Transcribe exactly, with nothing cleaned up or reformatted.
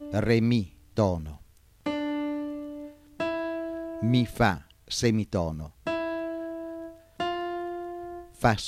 re mi tono, mi fa semitono, fa